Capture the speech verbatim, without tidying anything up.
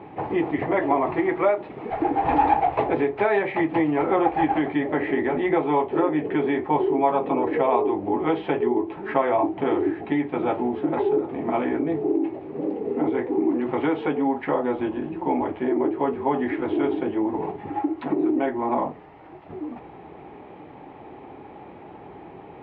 Itt is megvan a képlet, ez egy teljesítménnyel, örökítő képességgel igazolt, rövid középhosszú maratonos családokból összegyúrt saját törzs. kétezer-húszra ezt szeretném elérni. Ezek mondjuk az összegyúrtság, ez egy, egy komoly téma, hogy, hogy hogy is lesz összegyúrva. Ez megvan a